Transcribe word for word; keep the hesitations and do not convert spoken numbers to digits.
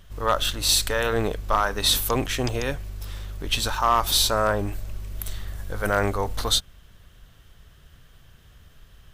we're actually scaling it by this function here, which is a half sine of an angle plus